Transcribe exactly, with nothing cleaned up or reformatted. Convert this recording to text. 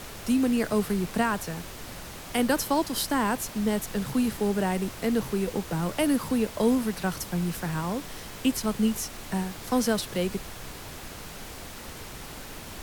die manier over je praten. En dat valt of staat met een goede voorbereiding en een goede opbouw en een goede overdracht van je verhaal. Iets wat niet uh, vanzelfsprekend